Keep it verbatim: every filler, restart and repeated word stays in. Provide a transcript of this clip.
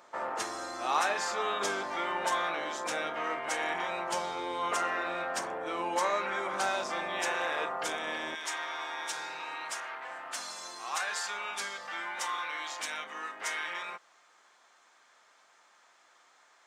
I salute the one who's never been born, the one who hasn't yet been. I salute the one who's never been.